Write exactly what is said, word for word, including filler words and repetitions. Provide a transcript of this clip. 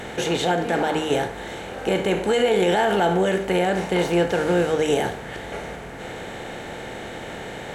Y Santa María, que te puede llegar la muerte antes de otro nuevo día.